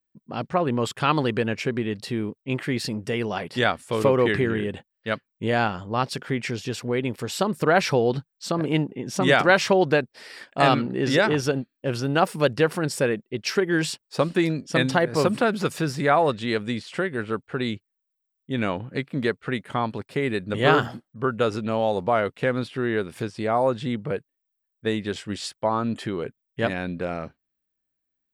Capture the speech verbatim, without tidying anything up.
uh, probably most commonly been attributed to increasing daylight. Yeah, photo, photo period. period. Yep. Yeah, lots of creatures just waiting for some threshold, some in some yeah. threshold that um, and, is yeah. is, an, is enough of a difference that it, it triggers something. Some and type of sometimes the physiology of these triggers are pretty, you know, it can get pretty complicated. The yeah. bird, bird doesn't know all the biochemistry or the physiology, but they just respond to it. Yep. And uh,